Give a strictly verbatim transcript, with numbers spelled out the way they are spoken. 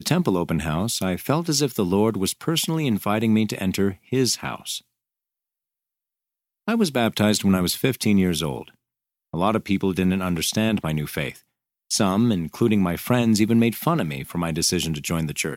the temple open house, I felt as if the Lord was personally inviting me to enter His house. I was baptized when I was fifteen years old. A lot of people didn't understand my new faith. Some, including my friends, even made fun of me for my decision to join the church.